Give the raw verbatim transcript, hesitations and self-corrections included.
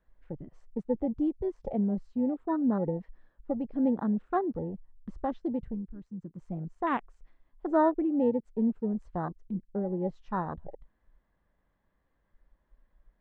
for this is that the deepest and most uniform motive for becoming unfriendly, especially between persons of the same sex, has already made its influence felt in earliest childhood.